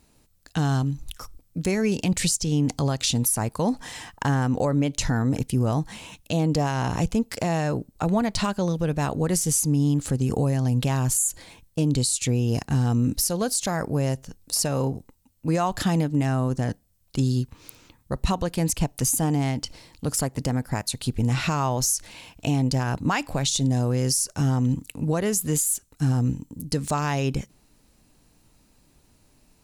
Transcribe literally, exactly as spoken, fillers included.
um, very interesting election cycle, um, or midterm, if you will. And uh, I think uh, I want to talk a little bit about what does this mean for the oil and gas industry. Um, so let's start with, so we all kind of know that the Republicans kept the Senate. Looks like the Democrats are keeping the House. And uh, my question, though, is um, what is this um, divide